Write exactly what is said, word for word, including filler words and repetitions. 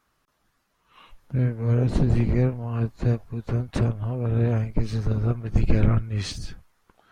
به عبارت دیگر، مودب بودن تنها برای انگیزه دادن به دیگران نیست.